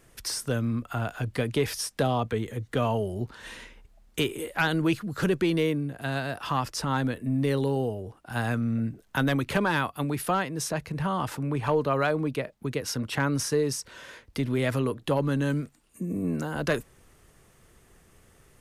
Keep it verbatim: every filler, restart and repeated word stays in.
them uh, a gifts Derby a goal. It, and we, we could have been in uh, half time at nil all, um, and then we come out and we fight in the second half and we hold our own. We get we get some chances. Did we ever look dominant? No, I don't.